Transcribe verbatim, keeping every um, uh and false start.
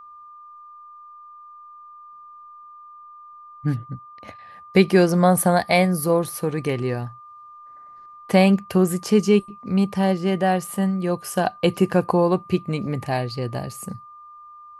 Peki o zaman sana en zor soru geliyor. Tank toz içecek mi tercih edersin yoksa eti kakaolu piknik mi tercih edersin?